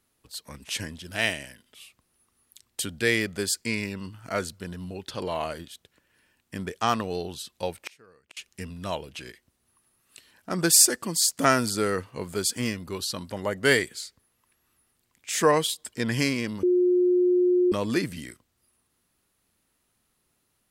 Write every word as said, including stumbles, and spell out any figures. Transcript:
God's unchanging hands. Today, this hymn has been immortalized in the annals of church hymnology. And the second stanza of this hymn goes something like this. Trust in him, not leave you.